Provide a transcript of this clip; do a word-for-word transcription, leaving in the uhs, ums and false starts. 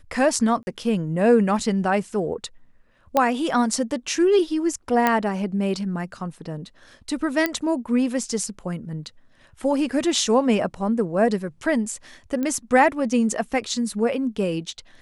Curse not the king, no, not in thy thought. Why, he answered that truly he was glad I had made him my confidant, to prevent more grievous disappointment. For he could assure me upon the word of a prince that Miss Bradwardine's affections were engaged,